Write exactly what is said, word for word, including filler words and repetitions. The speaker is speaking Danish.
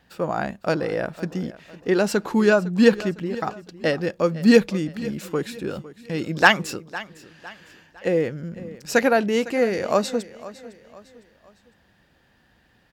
for mig at lære, fordi ellers så kunne jeg virkelig blive ramt af det, og virkelig blive frygtstyret øh, i lang tid. Øhm, så kan der ligge også hos